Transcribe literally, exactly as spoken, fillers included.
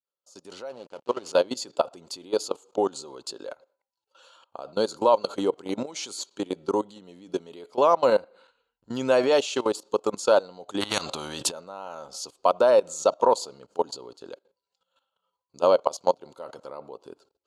содержание которой зависит от интересов пользователя. Одно из главных ее преимуществ перед другими видами рекламы – ненавязчивость потенциальному клиенту, ведь она совпадает с запросами пользователя. Давай посмотрим, как это работает.